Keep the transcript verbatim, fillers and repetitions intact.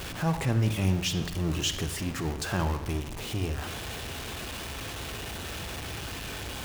How can the ancient English cathedral tower be here?